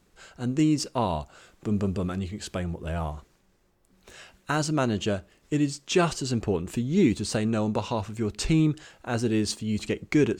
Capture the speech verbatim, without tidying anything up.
And these are boom, boom, boom, and you can explain what they are. As a manager, it is just as important for you to say no on behalf of your team as it is for you to get good at